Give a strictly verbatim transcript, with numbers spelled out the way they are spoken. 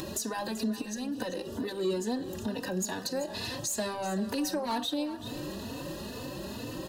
It's rather confusing, but it really isn't when it comes down to it. So um, thanks for watching.